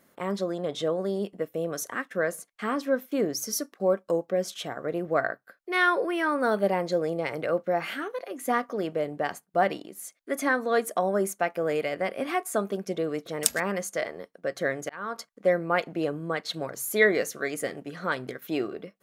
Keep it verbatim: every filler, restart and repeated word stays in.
Angelina Jolie, the famous actress, has refused to support Oprah's charity work. Now, we all know that Angelina and Oprah haven't exactly been best buddies. The tabloids always speculated that it had something to do with Jennifer Aniston, but turns out there might be a much more serious reason behind their feud.